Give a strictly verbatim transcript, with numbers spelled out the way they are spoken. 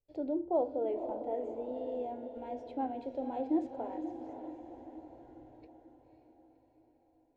Tudo um pouco, eu leio fantasia, mas ultimamente eu tô mais nas clássicas.